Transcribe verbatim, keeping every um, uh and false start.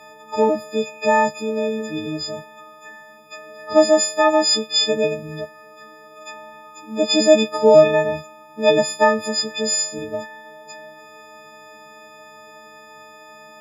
pozostała succedendo, decise di correre nella stanza successiva.